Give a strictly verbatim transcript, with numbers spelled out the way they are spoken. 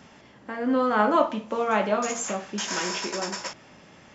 I don't know lah a lot of people right they all very selfish mind trick [one]